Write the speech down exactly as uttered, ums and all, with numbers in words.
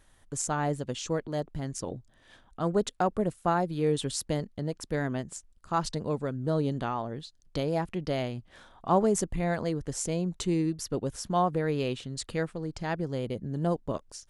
the size of a short lead pencil, on which upward of five years were spent in experiments costing over a million dollars, day after day, always apparently with the same tubes but with small variations carefully tabulated in the notebooks.